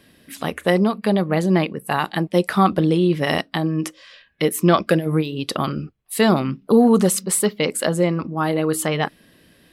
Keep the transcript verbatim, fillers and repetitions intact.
like they're not going to resonate with that and they can't believe it and it's not going to read on film. All the specifics as in why they would say that.